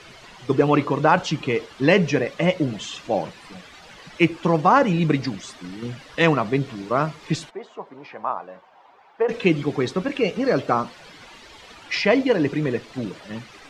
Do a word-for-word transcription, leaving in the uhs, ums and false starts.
dobbiamo ricordarci che leggere è uno sforzo e trovare i libri giusti è un'avventura che spesso finisce male. Perché dico questo? Perché in realtà scegliere le prime letture